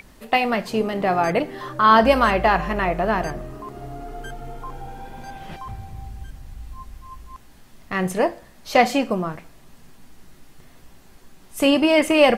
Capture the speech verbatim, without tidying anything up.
Time achievement അവാർഡിൽ ആദ്യമായിട്ട് അർഹനായിട്ടത് ആരാണ്? Answer Sasikumar. C B S E